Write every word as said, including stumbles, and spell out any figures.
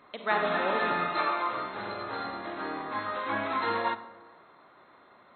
It rather